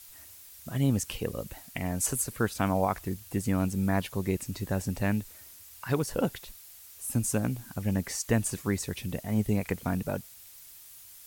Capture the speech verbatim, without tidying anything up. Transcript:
My name is Caleb, and since the first time I walked through Disneyland's magical gates in two thousand ten, I was hooked. Since then, I've done extensive research into anything I could find about